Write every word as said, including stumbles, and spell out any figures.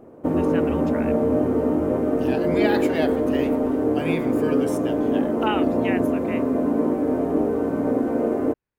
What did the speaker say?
the Seminole tribe. Yeah, and we actually have to take an even further step back. Oh, yes, okay.